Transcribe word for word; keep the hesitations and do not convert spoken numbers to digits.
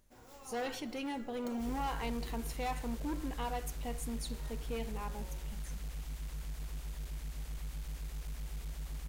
Solche Dinge bringen nur einen Transfer von guten Arbeitsplätzen zu prekären Arbeitsplätzen.